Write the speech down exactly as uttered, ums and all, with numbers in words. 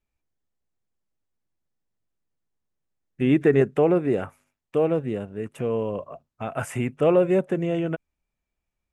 Sí, tenía todos los días, todos los días. De hecho, a- así todos los días tenía yo una.